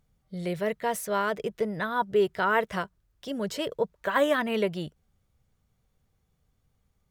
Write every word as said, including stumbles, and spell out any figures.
Liver का स्वाद इतना बेकार था कि मुझे उबकाई आने लगी।